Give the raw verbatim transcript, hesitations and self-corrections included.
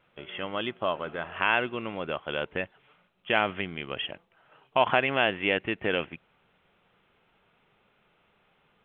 شمالی فاقد هر گونه مداخلات جوی می باشد. آخرین وضعیت ترافیک